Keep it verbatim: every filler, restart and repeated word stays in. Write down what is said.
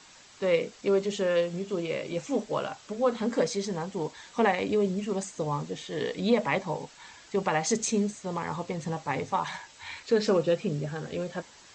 对，因为就是女主也也复活了，不过很可惜是男主后来因为女主的死亡就是一夜白头，就本来是青丝嘛，然后变成了白发，这个是我觉得挺遗憾的，因为他